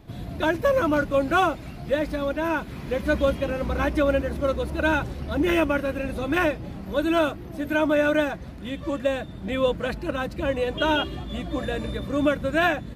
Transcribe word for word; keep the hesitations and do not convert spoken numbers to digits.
ಕಳ್ತನ ಮಾಡಿಕೊಂಡು ದೇಶವನ್ನ ನಡೆಸೋಕ್ಕೋಸ್ಕರ ನಮ್ಮ ರಾಜ್ಯವನ್ನ ನಡೆಸ್ಕೊಳ್ಳೋಕ್ಕೋಸ್ಕರ ಅನ್ಯಾಯ ಮಾಡ್ತಾ ಇದ್ರಿ ಸ್ವಾಮಿ. ಮೊದಲು ಸಿದ್ದರಾಮಯ್ಯ ಅವರೇ ಈ ಕೂಡಲೇ ನೀವು ಭ್ರಷ್ಟ ರಾಜಕಾರಣಿ ಅಂತ ಈ ಕೂಡಲೇ ನಿಮಗೆ ಪ್ರೂವ್ ಮಾಡ್ತದೆ.